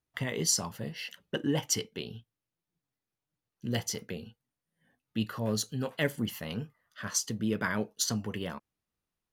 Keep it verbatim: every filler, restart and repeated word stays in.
Okay, it is selfish, but let it be. Let it be. Because not everything has to be about somebody else.